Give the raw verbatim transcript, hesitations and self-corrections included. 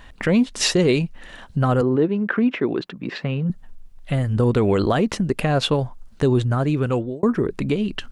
Strange to say, not a living creature was to be seen, and though there were lights in the castle, there was not even a warder at the gate.